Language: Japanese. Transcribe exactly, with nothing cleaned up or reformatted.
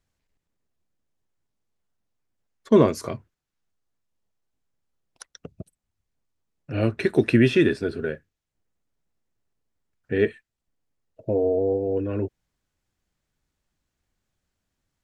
そうなんですか？あ、結構厳しいですね、それ。え、おー、なるほ